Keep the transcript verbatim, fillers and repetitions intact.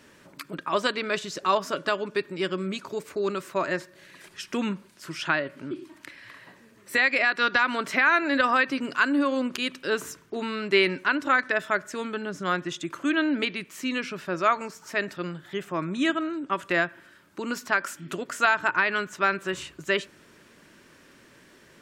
Und außerdem möchte ich auch darum bitten, Ihre Mikrofone vorerst stumm zu schalten. Sehr geehrte Damen und Herren, in der heutigen Anhörung geht es um den Antrag der Fraktion Bündnis neunzig Die Grünen, medizinische Versorgungszentren reformieren, auf der Bundestagsdrucksache einundzwanzig sechzehn.